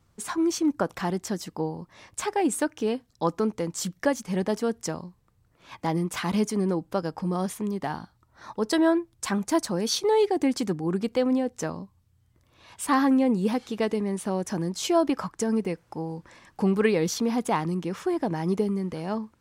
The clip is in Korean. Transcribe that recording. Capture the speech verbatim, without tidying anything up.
성심껏 가르쳐주고 차가 있었기에 어떤 땐 집까지 데려다 주었죠. 나는 잘해주는 오빠가 고마웠습니다. 어쩌면 장차 저의 시누이가 될지도 모르기 때문이었죠. 사 학년 이 학기가 되면서 저는 취업이 걱정이 됐고 공부를 열심히 하지 않은 게 후회가 많이 됐는데요.